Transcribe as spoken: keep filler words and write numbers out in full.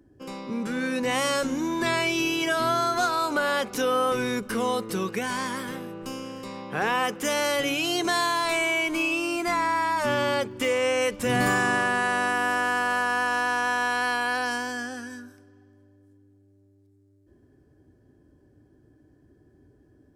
無難な色をまとうことが当たり前になってた。